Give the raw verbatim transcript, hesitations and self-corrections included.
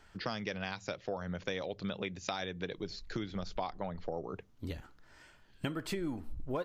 try and get an asset for him if they ultimately decided that it was Kuzma's spot going forward. Yeah. Number two, what